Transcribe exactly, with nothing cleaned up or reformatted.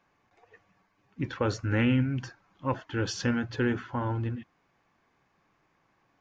It was named after a cemetery found in it.